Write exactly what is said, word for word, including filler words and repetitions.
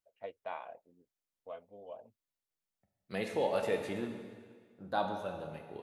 太大了，就是玩不完。没错，而且其实大部分的美国